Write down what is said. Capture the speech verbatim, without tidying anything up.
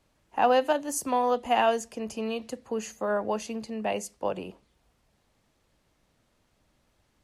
However, the smaller powers continued to push for a Washington-based body.